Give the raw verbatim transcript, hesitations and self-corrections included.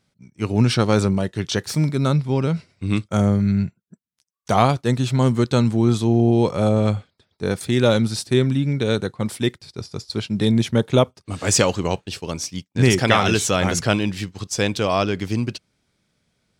ironischerweise Michael Jackson genannt wurde. Mhm. Ähm, da, denke ich mal, wird dann wohl so äh, der Fehler im System liegen, der, der Konflikt, dass das zwischen denen nicht mehr klappt. Man weiß ja auch überhaupt nicht, woran es liegt. Ne? Nee, das kann ja alles nicht sein. Nein. Das kann irgendwie prozentuale Gewinnbeteiligung